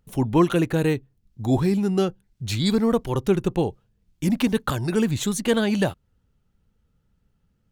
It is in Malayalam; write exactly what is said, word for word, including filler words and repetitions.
ഫുട്ബോൾ കളിക്കാരെ ഗുഹയിൽ നിന്ന് ജീവനോടെ പുറത്തെടുത്തപ്പോ എനിക്ക് എന്റെ കണ്ണുകളെ വിശ്വസിക്കാനായില്ല.